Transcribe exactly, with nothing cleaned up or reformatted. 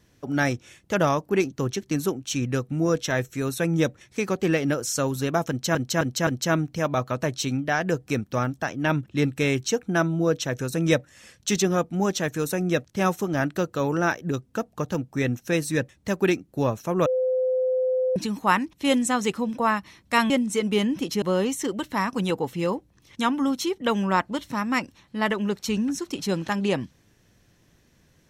động này. Theo đó, quy định tổ chức tín dụng chỉ được mua trái phiếu doanh nghiệp khi có tỷ lệ nợ xấu dưới ba phần trăm theo báo cáo tài chính đã được kiểm toán tại năm liền kề trước năm mua trái phiếu doanh nghiệp. Trừ trường hợp mua trái phiếu doanh nghiệp theo phương án cơ cấu lại được cấp có thẩm quyền phê duyệt theo quy định của pháp luật. Chứng khoán, phiên giao dịch hôm qua càng phiên diễn biến thị trường với sự bứt phá của nhiều cổ phiếu. Nhóm blue chip đồng loạt bứt phá mạnh là động lực chính giúp thị trường tăng điểm.